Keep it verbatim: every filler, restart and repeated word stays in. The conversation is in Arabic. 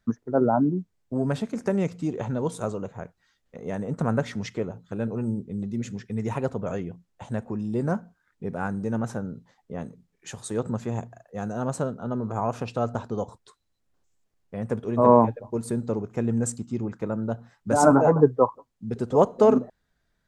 المشكله اللي عندي. ومشاكل تانية كتير. احنا بص عايز اقول لك حاجه، يعني انت ما عندكش مشكله، خلينا نقول ان ان دي مش مش ان دي حاجه طبيعيه. احنا كلنا بيبقى عندنا مثلا يعني شخصياتنا فيها، يعني انا مثلا انا ما بعرفش اشتغل تحت ضغط. يعني انت بتقول انت اه، بتتكلم كول سنتر وبتكلم ناس كتير والكلام ده، لا بس انا انت بحب الضغط. بتتوتر.